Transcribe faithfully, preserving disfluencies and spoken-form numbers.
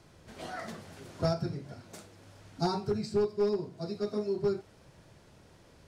प्राथमिकता आंतरिक स्रोत को अधिकतम उपयोग